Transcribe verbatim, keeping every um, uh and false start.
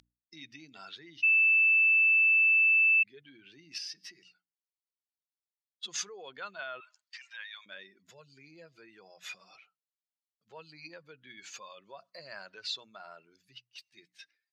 I dina rike du risig till. Så frågan är till dig och mig, vad lever jag för? Vad lever du för? Vad är det som är viktigt